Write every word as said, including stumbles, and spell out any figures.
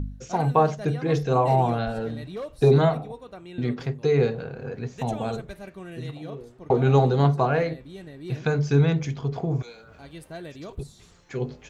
cent balles, s'il te plaît, je te la rends euh, demain. Lui prêter euh, les cent balles. Le lendemain, pareil. Et fin de semaine, tu te retrouves. Euh, tu, tu